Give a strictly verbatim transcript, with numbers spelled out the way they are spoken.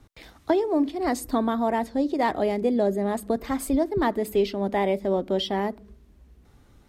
آیا ممکن است تا مهارت‌هایی که در آینده لازم است با تحصیلات مدرسه شما در ارتباط باشد؟